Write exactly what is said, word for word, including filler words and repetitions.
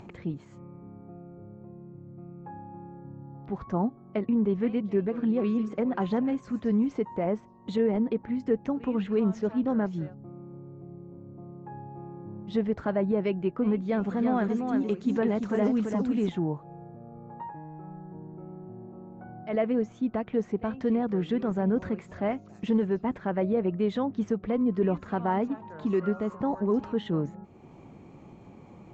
actrice. Pourtant, elle, une des vedettes de Beverly Hills, a jamais soutenu cette thèse. Je n'ai plus de temps pour jouer une souris dans ma vie. Je veux travailler avec des comédiens vraiment investis et qui veulent être là où ils sont tous les jours. Elle avait aussi taclé ses partenaires de jeu dans un autre extrait. Je ne veux pas travailler avec des gens qui se plaignent de leur travail, qui le détestent ou autre chose.